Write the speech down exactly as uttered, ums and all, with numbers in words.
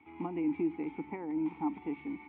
Monday and Tuesday preparing the competition.